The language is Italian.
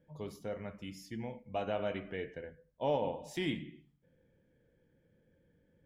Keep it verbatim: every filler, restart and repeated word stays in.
Costernatissimo, badava a ripetere: – Oh, sì!